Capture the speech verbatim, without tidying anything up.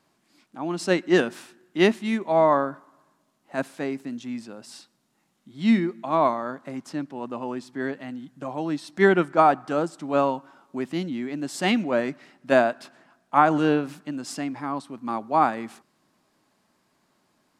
I want to say if. If you are, have faith in Jesus, you are a temple of the Holy Spirit, and the Holy Spirit of God does dwell within you in the same way that I live in the same house with my wife.